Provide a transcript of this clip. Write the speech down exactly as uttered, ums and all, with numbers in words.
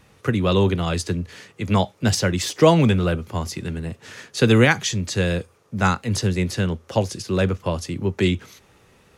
pretty well organised and if not necessarily strong within the Labour Party at the minute. So the reaction to that in terms of the internal politics of the Labour Party would be